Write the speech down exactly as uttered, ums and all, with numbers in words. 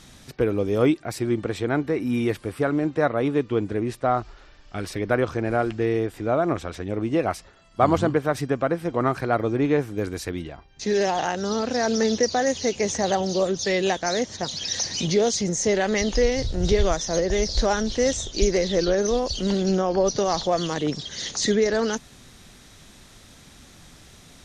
Pero lo de hoy ha sido impresionante y especialmente a raíz de tu entrevista al secretario general de Ciudadanos, al señor Villegas. Vamos uh-huh. a empezar, si te parece, con Ángela Rodríguez desde Sevilla. Ciudadanos realmente parece que se ha dado un golpe en la cabeza. Yo, sinceramente, llego a saber esto antes y, desde luego, no voto a Juan Marín. Si hubiera una